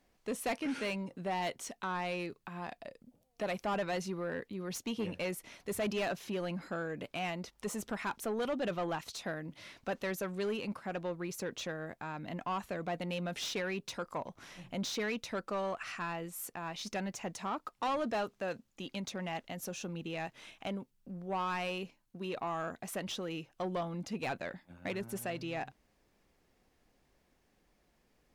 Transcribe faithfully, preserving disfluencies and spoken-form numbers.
The second thing that I uh, that I thought of as you were you were speaking yeah. is this idea of feeling heard. And this is perhaps a little bit of a left turn, but there's a really incredible researcher, um, an author by the name of Sherry Turkle. Mm-hmm. And Sherry Turkle has, uh, she's done a TED Talk all about the, the internet and social media and why we are essentially alone together, uh-huh. right? It's this idea